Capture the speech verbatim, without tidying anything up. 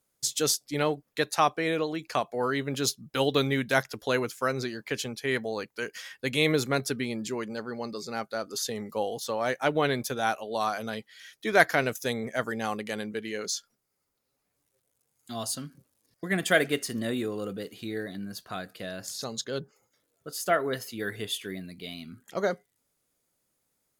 just, you know, get top eight at Elite Cup, or even just build a new deck to play with friends at your kitchen table. Like the, the game is meant to be enjoyed, and everyone doesn't have to have the same goal. So I, I went into that a lot, and I do that kind of thing every now and again in videos. Awesome. We're going to try to get to know you a little bit here in this podcast. Sounds good. Let's start with your history in the game. Okay.